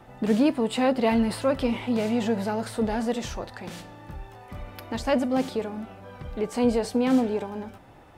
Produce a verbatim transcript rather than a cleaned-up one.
Другие получают реальные сроки, я вижу их в залах суда за решеткой. Наш сайт заблокирован, лицензия СМИ аннулирована.